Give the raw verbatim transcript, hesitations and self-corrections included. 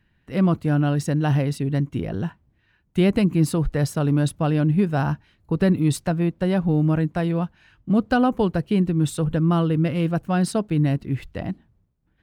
emotionaalisen läheisyyden tiellä. Tietenkin suhteessa oli myös paljon hyvää, kuten ystävyyttä ja huumorintajua, mutta lopulta kiintymyssuhdemallimme eivät vain sopineet yhteen.